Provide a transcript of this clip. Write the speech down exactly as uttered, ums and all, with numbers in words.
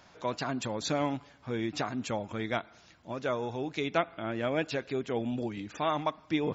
個贊助商去贊助佢㗎。我就好記得啊，有一隻叫做梅花嘜標